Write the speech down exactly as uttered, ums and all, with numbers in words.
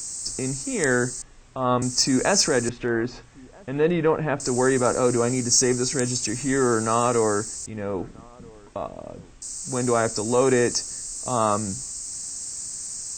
in here um, to S registers, and then you don't have to worry about, oh, do I need to save this register here or not, or, you know, uh, when do I have to load it? Um,